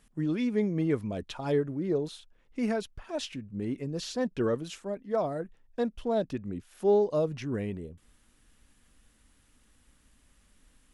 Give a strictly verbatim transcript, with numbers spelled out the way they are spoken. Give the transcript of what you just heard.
Relieving me of my tired wheels, he has pastured me in the center of his front yard and planted me full of geranium.